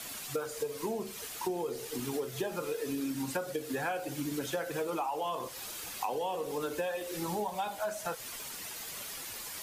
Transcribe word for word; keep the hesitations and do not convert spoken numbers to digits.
بس الروت كوز اللي هو الجذر المسبب لهذه المشاكل، هذول عوارض عوارض ونتائج، إنه هو ما تأسس